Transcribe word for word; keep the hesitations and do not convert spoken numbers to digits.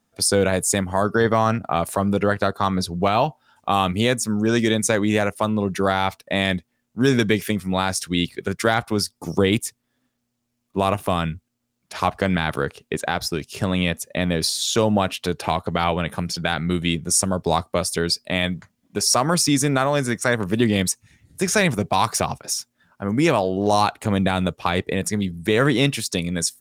episode, I had Sam Hargrave on uh, from the direct dot com as well. Um, he had some really good insight. We had a fun little draft, and really the big thing from last week, the draft was great. A lot of fun. Top Gun Maverick is absolutely killing it. And there's so much to talk about when it comes to that movie, the summer blockbusters. And the summer season, not only is it exciting for video games, it's exciting for the box office. I mean, we have a lot coming down the pipe, and it's going to be very interesting in this